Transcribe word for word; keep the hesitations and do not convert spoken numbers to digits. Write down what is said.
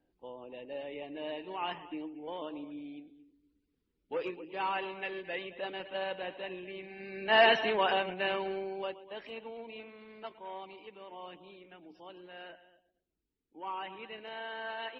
قال لا ينال عهد الظالمين وإذ جعلنا البيت مثابة للناس وأمنا واتخذوا من مقام إبراهيم مصلى وعهدنا